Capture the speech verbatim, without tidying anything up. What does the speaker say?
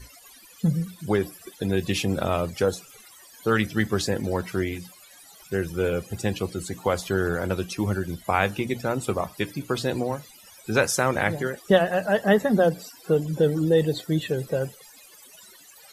mm-hmm. with an addition of just thirty-three percent more trees. There's the potential to sequester another two hundred five gigatons, so about fifty percent more. Does that sound accurate? Yeah, yeah I, I think that's the, the latest research that